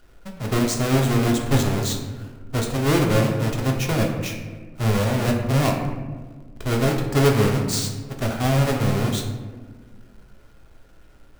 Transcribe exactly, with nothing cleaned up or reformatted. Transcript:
against those who lose prisoners, was to lure them into the church, who all led them up, to await deliverance at the hand of those